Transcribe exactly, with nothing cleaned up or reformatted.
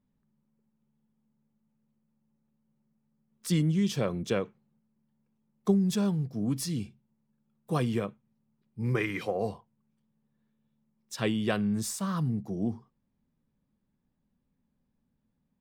戰於長勺，公將鼓之，貴曰：未可。齊人三鼓。